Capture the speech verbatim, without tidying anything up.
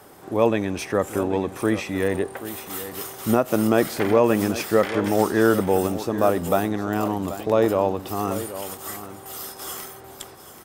welding instructor will appreciate it. Nothing makes a welding instructor more irritable than somebody banging around on the plate all the time.